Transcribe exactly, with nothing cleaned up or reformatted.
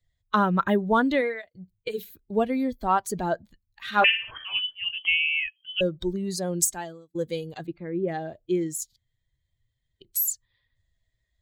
Um, I wonder if, what are your thoughts about how the Blue Zone style of living of Icaria is? It's